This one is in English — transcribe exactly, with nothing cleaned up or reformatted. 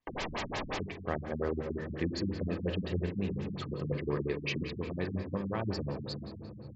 Due to some vegetative means, was the majority of Jews were rising from rhizomes.